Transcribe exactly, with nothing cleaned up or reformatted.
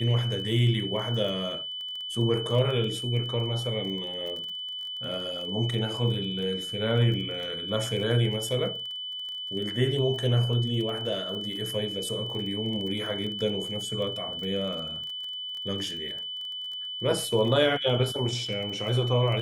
واحدة ديلي وواحدة سوبر كار. السوبر كار مثلا آه، آه، ممكن اخد ال- الفيراري ال- اللا فيراري مثلا. والديلي ممكن اخد لي واحدة اودي اي خمسة اسوقها كل يوم، مريحة جدا وفي نفس الوقت عربية لاكجري يعني. بس والله يعني، بس مش مش عايز اطول عليك.